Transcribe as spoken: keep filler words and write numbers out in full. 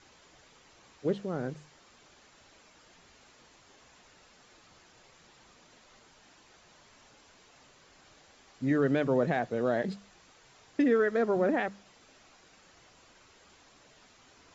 Which ones? You remember what happened, right? You remember what happened.